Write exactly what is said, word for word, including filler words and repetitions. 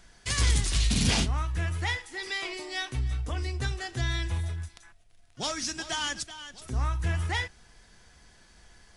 Warriors in the dance.